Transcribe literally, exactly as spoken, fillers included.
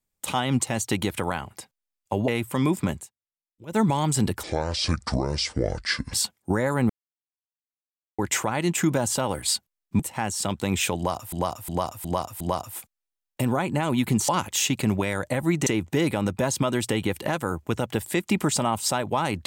time-tested gift around. Away from movement. Whether mom's into classic dress watches, rare and or tried and true bestsellers, it has something she'll love, love, love, love, love. And right now you can watch she can wear every day. Save big on the best Mother's Day gift ever with up to fifty percent off site-wide.